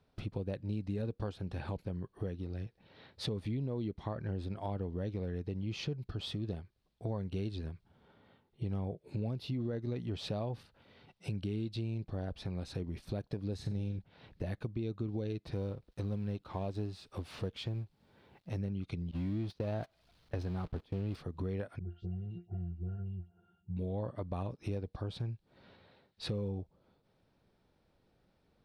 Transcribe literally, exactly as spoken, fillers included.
people that need the other person to help them regulate. So if you know your partner is an auto-regulator, then you shouldn't pursue them or engage them. You know, once you regulate yourself, engaging, perhaps in, let's say, reflective listening, that could be a good way to eliminate causes of friction. And then you can use that as an opportunity for greater understanding and learning more about the other person. So